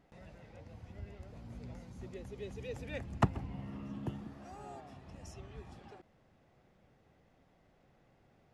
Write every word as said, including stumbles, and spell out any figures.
C'est bien, c'est bien, c'est bien, c'est bien.